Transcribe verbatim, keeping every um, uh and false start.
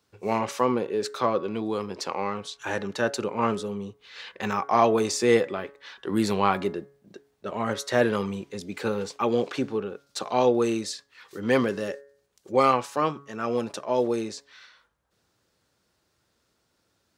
Where I'm from, it is called the New Wilmington Arms. I had them tattoo the arms on me, and I always said, like, the reason why I get the, the, the arms tatted on me is because I want people to, to always remember that where I'm from, and I wanted to always